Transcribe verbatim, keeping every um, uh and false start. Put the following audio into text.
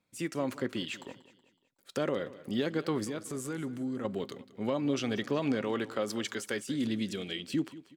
Летит вам в копеечку. Второе. Я готов взяться за любую работу. Вам нужен рекламный ролик, озвучка статьи или видео на YouTube.